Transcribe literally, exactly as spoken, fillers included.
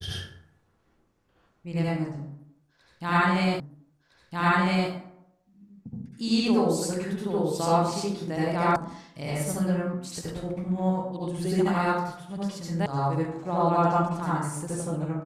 Bilemedim. Yani yani iyi de olsa kötü de olsa bir şekilde yani, e, sanırım işte toplumu o düzeni ayakta tutmak için de ve bu kurallardan bir tanesi de sanırım